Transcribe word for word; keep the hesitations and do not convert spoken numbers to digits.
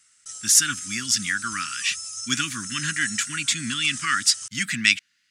The set of wheels in your garage. With over one hundred twenty-two million parts, you can make